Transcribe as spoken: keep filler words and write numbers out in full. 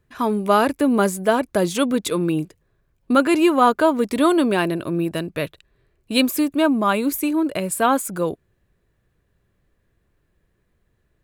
ہموار تہٕ مزٕدار تجربٕچ امید، مگر یہ واقعہٕ وُتریو نہٕ میانین امیدن پیٹھ، ییٚمہ سۭتۍ مےٚ مایوسی ہنٛد احساس گوٚو۔